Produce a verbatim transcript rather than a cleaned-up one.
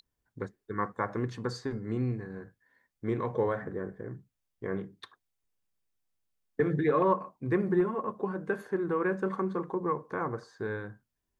بس ما بتعتمدش بس مين مين اقوى واحد يعني، فاهم يعني. ديمبلي اه ديمبلي اه اقوى هداف في الدوريات الخمسه الكبرى وبتاع، بس